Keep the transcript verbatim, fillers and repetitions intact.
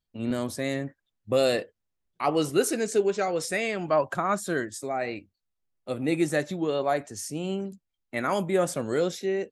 You know what I'm saying? But I was listening to what y'all was saying about concerts, like of niggas that you would like to sing. And I'm gonna be on some real shit.